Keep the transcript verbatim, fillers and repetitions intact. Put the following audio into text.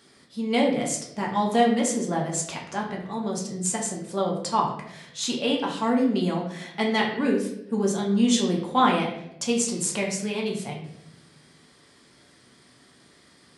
He noticed that although Missus Levis kept up an almost incessant flow of talk, she ate a hearty meal, and that Ruth, who was unusually quiet, tasted scarcely anything.